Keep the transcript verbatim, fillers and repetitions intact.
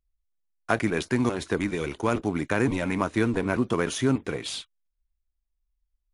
Aquí les tengo este vídeo el cual publicaré mi animación de Naruto versión tres.